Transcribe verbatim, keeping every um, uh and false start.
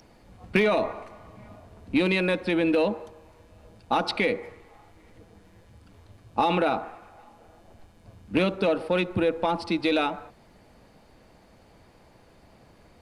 প্রিয় ইউনিয়ন নেতৃবৃন্দ, আজকে আমরা বৃহত্তর ফরিদপুরের পাঁচটি জেলা